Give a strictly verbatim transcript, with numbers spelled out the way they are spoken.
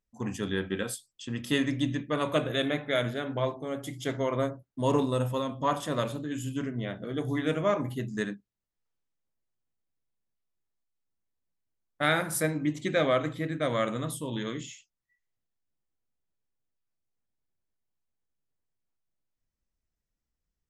kurcalıyor biraz. Şimdi kedi gidip ben o kadar emek vereceğim. Balkona çıkacak, orada marulları falan parçalarsa da üzülürüm yani. Öyle huyları var mı kedilerin? Ha, sen bitki de vardı, kedi de vardı. Nasıl oluyor o iş?